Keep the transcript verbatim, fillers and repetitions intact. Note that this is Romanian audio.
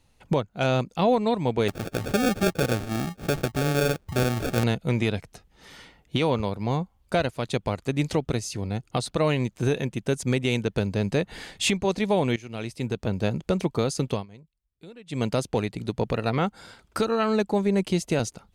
Bun, uh, au o normă, băieți, că nu fiecare zi să se plângă de emisiune în direct. E o normă care face parte dintr-o presiune asupra unei entități media independente și împotriva unui jurnalist independent, pentru că sunt oameni înregimentați politic, după părerea mea, cărora nu le convine chestia asta.